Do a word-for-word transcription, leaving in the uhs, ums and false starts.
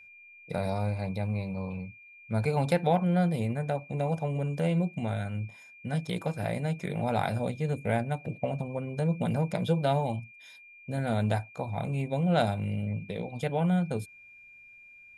Trời ơi, hàng trăm ngàn người. Mà cái con chatbot nó thì nó đâu cũng đâu có thông minh tới mức mà nó chỉ có thể nói chuyện qua lại thôi, chứ thực ra nó cũng không có thông minh tới mức mình nó có cảm xúc đâu. Nên là đặt câu hỏi nghi vấn là ừm, liệu con chatbot nó thực